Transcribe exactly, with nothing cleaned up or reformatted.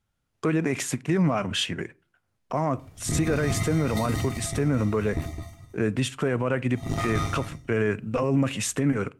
Böyle bir eksikliğim varmış gibi. Ama sigara istemiyorum, alkol istemiyorum böyle. E, diskoya bara gidip e, kaf, e, dağılmak istemiyorum.